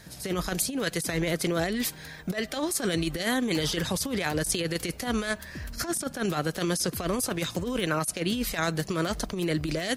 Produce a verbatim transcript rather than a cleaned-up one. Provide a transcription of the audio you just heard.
اثنين وخمسين وتسعمائة وألف، بل تواصل النداء من أجل الحصول على السيادة التامة، خاصة بعد تمسك فرنسا بحضور عسكري في عدة مناطق من البلاد